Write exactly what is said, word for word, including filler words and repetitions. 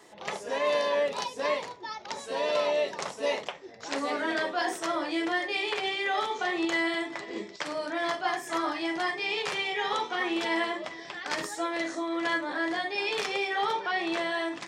Sit, sit, sit, sit. Shurana baso yemani roqaya. Shurana baso yemani roqaya. Asmi khulam alani roqaya.